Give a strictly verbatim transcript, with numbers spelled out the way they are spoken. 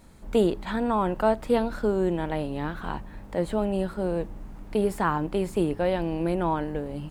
ติถ้านอนก็เที่ยงคืนอะไรอย่างเงี้ยค่ะแต่ช่วงนี้คือตีสามตีสี่ก็ยังไม่นอนเลย